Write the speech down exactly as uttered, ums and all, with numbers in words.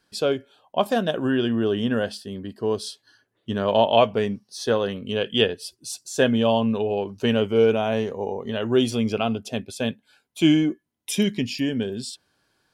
So I found that really, really interesting because, you know, I, I've been selling, you know, yes, Semillon or Vinho Verde or, you know, Rieslings at under ten percent to to consumers